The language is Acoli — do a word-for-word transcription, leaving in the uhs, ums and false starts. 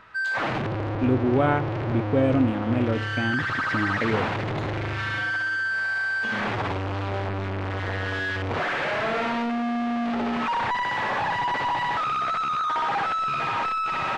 Lobo war gikwero nino me loc keken i ceng aryo.